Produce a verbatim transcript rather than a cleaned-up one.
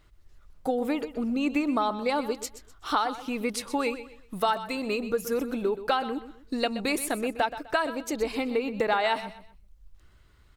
Covid ਉੱਨੀ ਦੇ ਮਾਮਲਿਆਂ ਵਿੱਚ ਹਾਲ ਹੀ ਵਿੱਚ ਹੋਏ ਵਾਧੇ ਨੇ ਬਜ਼ੁਰਗ ਲੋਕਾਂ ਨੂੰ ਲੰਬੇ ਸਮੇਂ ਤੱਕ ਘਰ ਵਿੱਚ ਰਹਿਣ ਲਈ ਡਰਾਇਆ ਹੈ।